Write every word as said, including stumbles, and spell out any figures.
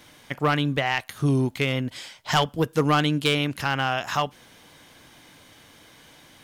running back who can help with the running game, kind of help